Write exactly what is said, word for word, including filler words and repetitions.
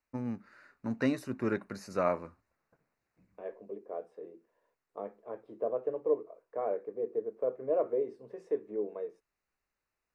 não, não tem estrutura que precisava. É complicado isso aí. Aqui tava tendo problema. Cara, quer ver? Teve, foi a primeira vez, não sei se você viu, mas